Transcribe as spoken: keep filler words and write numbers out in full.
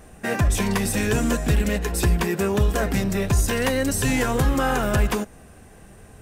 Сүймесе үміт берме, себебі ол да пенде. Сені сүйе алмайды.